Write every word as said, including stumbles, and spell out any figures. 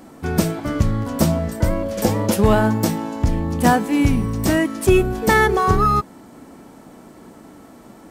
Toi, t'as vu petite maman?